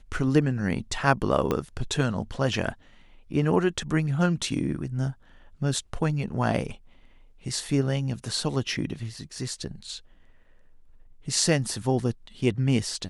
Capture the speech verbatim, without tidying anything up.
preliminary tableau of paternal pleasure in order to bring home to you in the most poignant way his feeling of the solitude of his existence, his sense of all that he had missed